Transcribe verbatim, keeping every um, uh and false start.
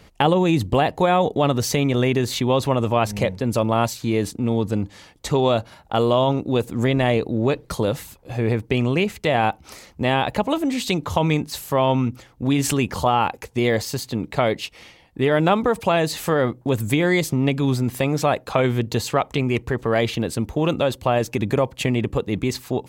Eloise Blackwell, one of the senior leaders, she was one of the vice-captains mm. on last year's Northern Tour, along with Renee Whitcliffe, who have been left out. Now, a couple of interesting comments from Wesley Clark, their assistant coach. There are a number of players for with various niggles and things like COVID disrupting their preparation. It's important those players get a good opportunity to put their best foot